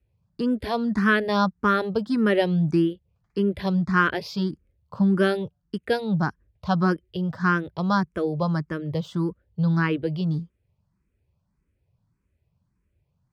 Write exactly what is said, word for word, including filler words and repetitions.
ꯏꯪꯊꯝꯊꯥꯅ ꯄꯥꯝꯕꯒꯤ ꯃꯔꯝꯗꯤ ꯏꯪꯊꯝꯊꯥ ꯑꯁꯤ ꯈꯨꯡꯒꯪꯏꯀꯪꯕ ꯊꯕꯛ ꯏꯪꯈꯥꯡ ꯑꯃ ꯇꯧꯕ ꯃꯇꯝꯗꯁꯨ ꯅꯨꯡꯉꯥꯏꯕꯒꯤꯅꯤ꯫